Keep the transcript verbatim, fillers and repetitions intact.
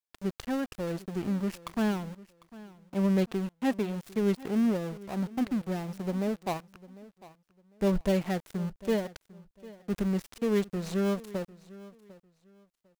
the territories of the English crown, and were making heavy and serious inroads on the hunting grounds of the Mohawks, though they had seen fit, with a mysterious reserve service,